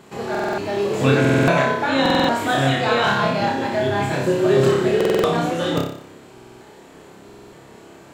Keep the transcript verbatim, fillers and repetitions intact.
Mulai iya, iya, ada ada rasa